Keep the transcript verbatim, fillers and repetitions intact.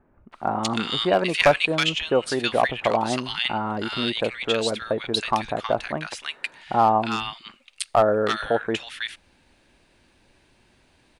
Um, if you have any questions, feel free to drop us a line. Uh, you can reach us through our website through the Contact Us link. Um, our toll-free